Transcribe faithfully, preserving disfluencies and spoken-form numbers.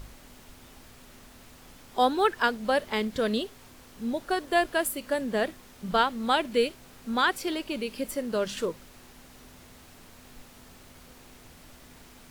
অমর আকবর Antony Muqaddar কা সিকন্দর বা মর্দে মা ছেলেকে দেখেছেন দর্শক।